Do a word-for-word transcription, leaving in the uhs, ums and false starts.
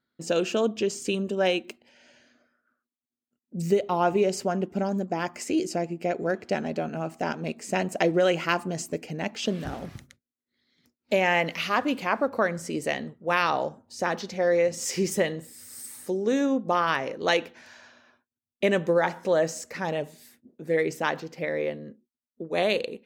Social just seemed like the obvious one to put on the back seat so I could get work done. I don't know if that makes sense. I really have missed the connection though. And happy Capricorn season. Wow. Sagittarius season flew by like in a breathless kind of very Sagittarian way.